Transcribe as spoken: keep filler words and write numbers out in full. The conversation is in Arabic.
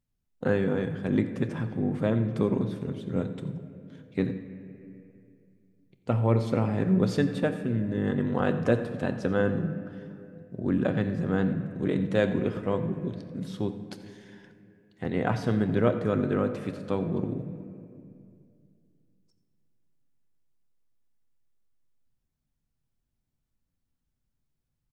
ايوه ايوه، خليك تضحك وفاهم ترقص في نفس الوقت وكده. ده حوار الصراحة حلو. بس انت شايف ان يعني المعدات بتاعت زمان و... والاغاني زمان والانتاج والاخراج والصوت يعني احسن من دلوقتي، ولا دلوقتي في تطور و...